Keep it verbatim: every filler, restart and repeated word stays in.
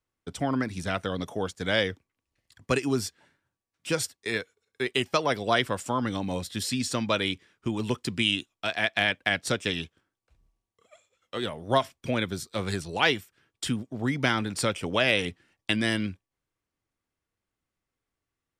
the tournament. He's out there on the course today. But it was just, it, it felt like life affirming almost to see somebody who would look to be at, at, at such a, you know, rough point of his, of his life to rebound in such a way. And then